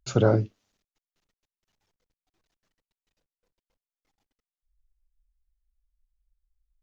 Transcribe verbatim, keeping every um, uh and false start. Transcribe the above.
frei.